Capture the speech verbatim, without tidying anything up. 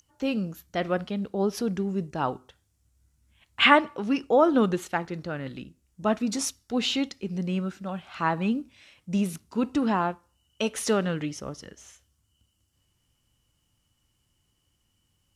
things that one can also do without. And we all know this fact internally, but we just push it in the name of not having these good to have external resources.